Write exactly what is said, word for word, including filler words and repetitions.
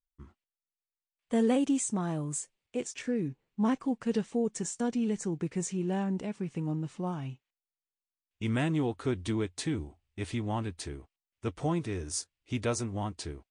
The lady smiles. It's true, Michael could afford to study little because he learned everything on the fly. Emmanuel could do it too, if he wanted to. The point is, he doesn't want to.